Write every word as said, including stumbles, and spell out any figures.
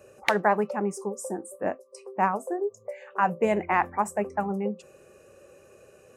Part of Bradley County Schools since the two thousand. I've been at Prospect Elementary.